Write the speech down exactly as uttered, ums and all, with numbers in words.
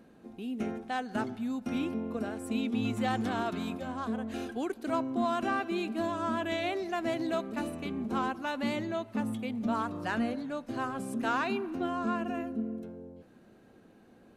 Ninetta la più piccola si mise a navigare, purtroppo a navigare il lamello casca in mar, l'amello casca in mar, l'amello casca in mare.